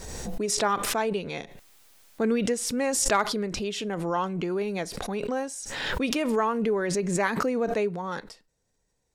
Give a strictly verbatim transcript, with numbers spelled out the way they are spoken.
we stop fighting it. When we dismiss documentation of wrongdoing as pointless, we give wrongdoers exactly what they want.